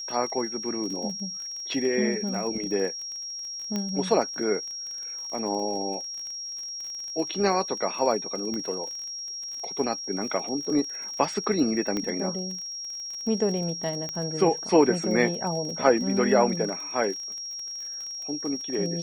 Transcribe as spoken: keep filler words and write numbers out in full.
ターコイズブルーの綺麗な海で、おそらく、あのー、沖縄とかハワイとかの海と異なって、なんか本当にバスクリーン入れたみたいな。緑、緑みたいな感じですか？そう、そうですね。緑青みたいな。はい、緑青みたいな。はい。本当に綺麗でし